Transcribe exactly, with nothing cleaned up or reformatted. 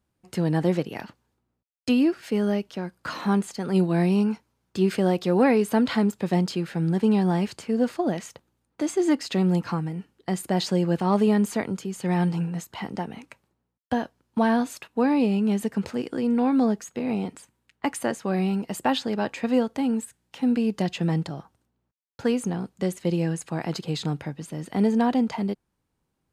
To another video. Do you feel like you're constantly worrying? Do you feel like your worries sometimes prevent you from living your life to the fullest? This is extremely common, especially with all the uncertainty surrounding this pandemic. But whilst worrying is a completely normal experience, excess worrying, especially about trivial things, can be detrimental. Please note this video is for educational purposes and is not intended